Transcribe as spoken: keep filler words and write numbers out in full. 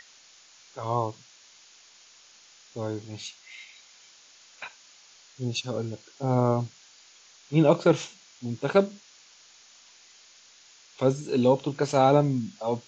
اه. طيب ماشي. مش هقول لك آه مين اكتر ف- منتخب فاز اللي هو بطولة كأس العالم او